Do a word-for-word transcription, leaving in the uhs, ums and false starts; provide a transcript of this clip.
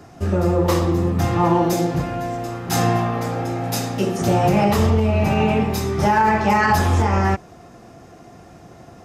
Go home. It's getting dark outside.